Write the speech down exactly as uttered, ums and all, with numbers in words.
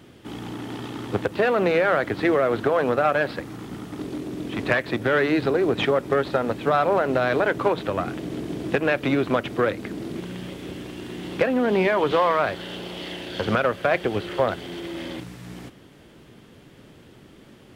With the tail in the air, I could see where I was going without essing. She taxied very easily with short bursts on the throttle, and I let her coast a lot. Didn't have to use much brake. Getting her in the air was all right. As a matter of fact, it was fun.